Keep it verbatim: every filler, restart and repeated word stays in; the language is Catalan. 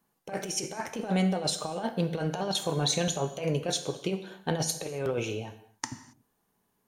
Participà activament de l'escola implantant les formacions del tècnic esportiu en espeleologia.